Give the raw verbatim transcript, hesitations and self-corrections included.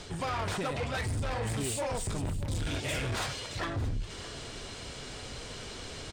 Vibes, yeah. Double X L's and yeah. Sauce. Come on.